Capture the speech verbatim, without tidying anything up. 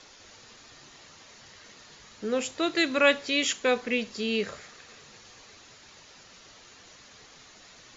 Ну что ты, братишка, притих?